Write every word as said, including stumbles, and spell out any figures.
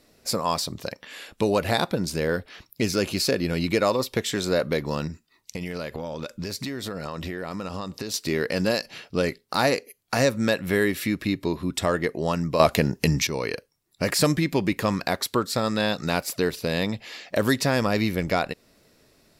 It's an awesome thing. But what happens there is, like you said, you know, you get all those pictures of that big one and you're like, well, this deer's around here. I'm going to hunt this deer. And that, like, I, I have met very few people who target one buck and enjoy it. Like, some people become experts on that and that's their thing. Every time I've even gotten